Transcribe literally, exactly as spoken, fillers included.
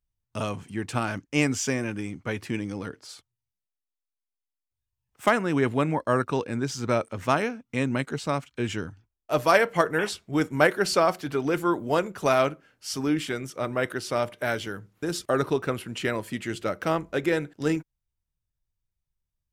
of your time and sanity by tuning alerts. Finally, we have one more article, and this is about Avaya and Microsoft Azure. Avaya partners with Microsoft to deliver one cloud solutions on Microsoft Azure. This article comes from channel futures dot com. Again, link